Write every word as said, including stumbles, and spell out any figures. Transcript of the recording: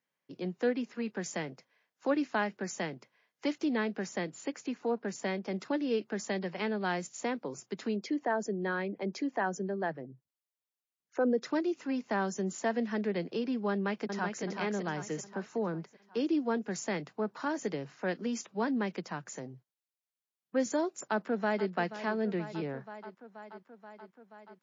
in thirty-three percent, forty-five percent, fifty-nine percent, sixty-four percent, and twenty-eight percent of analyzed samples between two thousand nine and two thousand eleven. From the twenty-three thousand seven hundred eighty-one mycotoxin analyses performed, eighty-one percent were positive for at least one mycotoxin. Results are provided by calendar year.